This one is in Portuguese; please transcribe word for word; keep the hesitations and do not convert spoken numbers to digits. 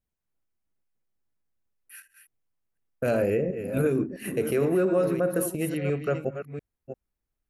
Ah, é? Eu- é que eu, eu gosto de batacinha de vinho para comprar muito.